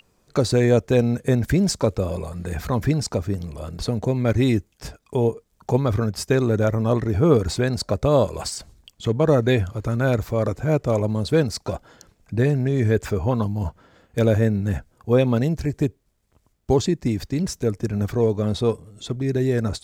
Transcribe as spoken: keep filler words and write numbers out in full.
Jag kan säga att en, en finska talande från finska Finland som kommer hit och kommer från ett ställe där han aldrig hör svenska talas. Så bara det att han erfar att här talar man svenska, det är en nyhet för honom och, eller henne. Och är man inte riktigt positivt inställd till den här frågan så, så blir det genast